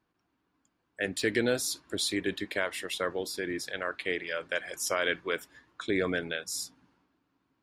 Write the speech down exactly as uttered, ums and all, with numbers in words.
Antigonus proceeded to capture several cities in Arcadia that had sided with Cleomenes.